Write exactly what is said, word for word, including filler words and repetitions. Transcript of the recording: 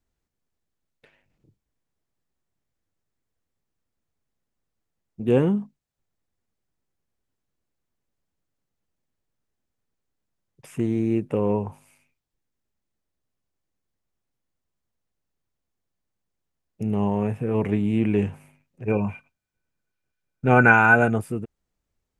¿Ya? Sí, todo. No, es horrible. Pero, no, nada, nosotros.